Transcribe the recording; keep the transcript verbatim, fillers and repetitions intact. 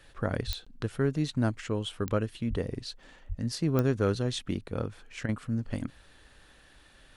Price, defer these nuptials for but a few days, and see whether those I speak of shrink from the payment.